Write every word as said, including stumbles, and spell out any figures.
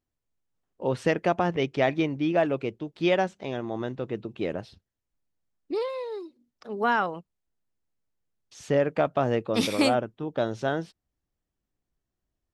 O ser capaz de que alguien diga lo que tú quieras en el momento que tú quieras. Wow. Ser capaz de controlar tu cansancio